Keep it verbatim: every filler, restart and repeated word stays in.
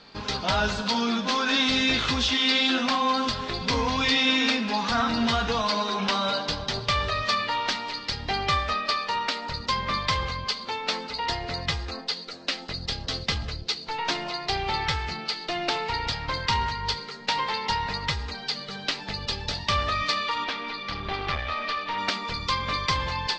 از بلبلی خوشیلان بوی محمد آمد.